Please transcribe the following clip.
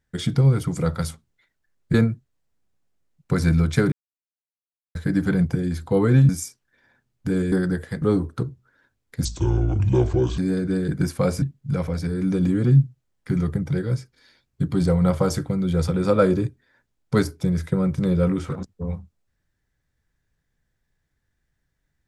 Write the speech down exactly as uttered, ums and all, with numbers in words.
éxito o de su fracaso. Bien, pues es lo chévere, es que es diferente de Discovery, es de, de, de qué producto, que está la fase de, de desfase, la fase del delivery, que es lo que entregas, y pues ya una fase cuando ya sales al aire, pues tienes que mantener al usuario.